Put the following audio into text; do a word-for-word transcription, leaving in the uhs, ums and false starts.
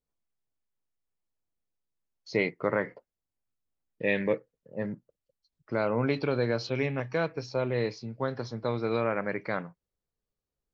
Sí, correcto. En, bo- en- claro, un litro de gasolina acá te sale cincuenta centavos de dólar americano.